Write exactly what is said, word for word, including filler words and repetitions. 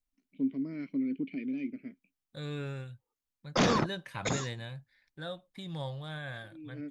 คนพม่าคนอะไรพูดไทยไม่ได้อีกนะฮะเออมันกลายเป็นเรื่องขำไปเลยนะแล้วพี่มองว่ามัน